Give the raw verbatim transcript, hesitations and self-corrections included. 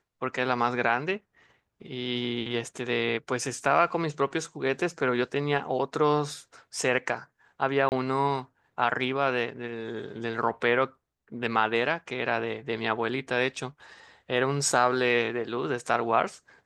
porque es la más grande. Y este de, pues estaba con mis propios juguetes, pero yo tenía otros cerca. Había uno arriba de- del, del ropero de madera, que era de, de mi abuelita, de hecho. Era un sable de luz de Star Wars.